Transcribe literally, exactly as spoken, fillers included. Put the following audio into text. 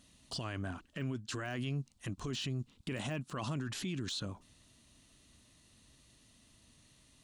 climb out, and with dragging and pushing, get ahead for a hundred feet or so.